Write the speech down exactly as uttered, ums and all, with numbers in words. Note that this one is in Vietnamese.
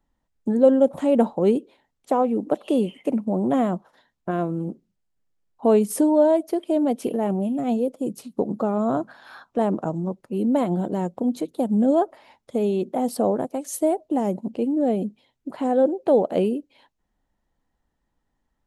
luôn luôn thay đổi cho dù bất kỳ cái tình huống nào. À, hồi xưa ấy, trước khi mà chị làm cái này ấy, thì chị cũng có làm ở một cái mảng gọi là công chức nhà nước, thì đa số là các sếp là những cái người khá lớn tuổi.